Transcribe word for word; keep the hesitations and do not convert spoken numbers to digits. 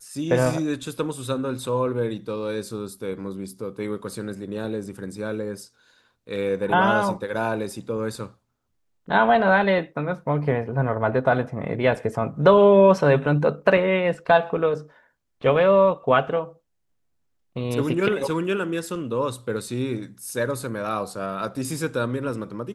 Sí, sí, sí, Pero de hecho estamos usando el solver y todo eso. Este, hemos visto, te digo, ecuaciones lineales, diferenciales, eh, derivadas ah, integrales y todo eso. ah, bueno, dale, entonces supongo que es lo normal de todas las ingenierías, que son dos o de pronto tres cálculos. Yo veo cuatro y Según si yo, quiero. según yo, la mía son dos, pero sí, cero se me da. O sea, ¿a ti sí se te dan bien las matemáticas?